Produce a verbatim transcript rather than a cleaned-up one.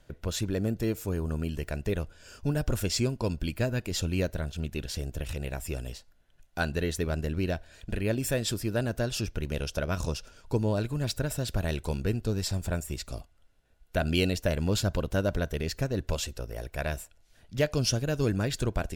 Posiblemente fue un humilde cantero, una profesión complicada que solía transmitirse entre generaciones. Andrés de Vandelvira realiza en su ciudad natal sus primeros trabajos, como algunas trazas para el convento de San Francisco. También esta hermosa portada plateresca del Pósito de Alcaraz. Ya consagrado, el maestro participó